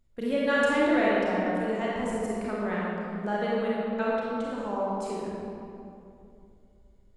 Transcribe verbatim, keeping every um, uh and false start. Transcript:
But he had not time to write it down, for the head peasants had come round, and Levin went out into the hall to them.